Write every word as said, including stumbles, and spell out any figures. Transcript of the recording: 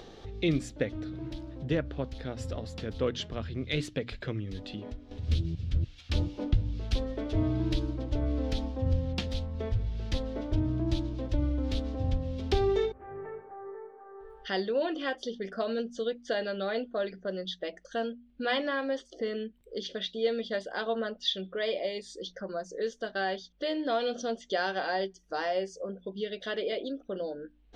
In Spectrum, der Podcast aus der deutschsprachigen A-Spec-Community. Hallo und herzlich willkommen zurück zu einer neuen Folge von den Spektren. Mein Name ist Finn, ich verstehe mich als aromantisch und Grey Ace, ich komme aus Österreich, bin neunundzwanzig Jahre alt, weiß und probiere gerade eher Ihm-Pronomen.